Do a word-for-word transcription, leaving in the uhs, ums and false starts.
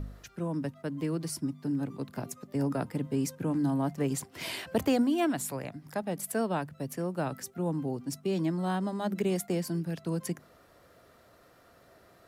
prom, bet pat divdesmit un varbūt kāds pat ilgāk ir bijis prom no Latvijas. Par tiem iemesliem, kāpēc cilvēki pēc ilgākas prombūtnes pieņem lēmumu atgriezties un par to, cik